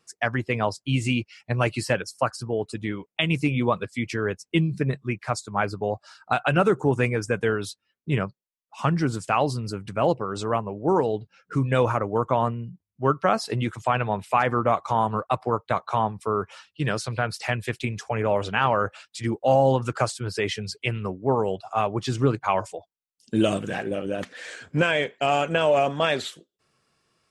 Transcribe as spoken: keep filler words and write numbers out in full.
everything else easy. And like you said, it's flexible to do anything you want in the future. It's infinitely customizable. Uh, another cool thing is that there's, you know, hundreds of thousands of developers around the world who know how to work on WordPress, and you can find them on fiverr dot com or upwork dot com for, you know, sometimes ten, fifteen, twenty dollars an hour to do all of the customizations in the world, uh, which is really powerful. Love that. Love that. Now, uh, now, uh, Miles,